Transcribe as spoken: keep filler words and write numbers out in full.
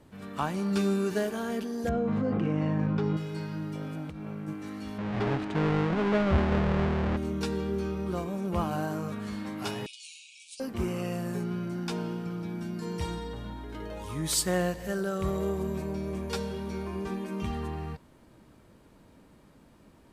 I knew that I'd love again after a long, long while. I again. You said hello.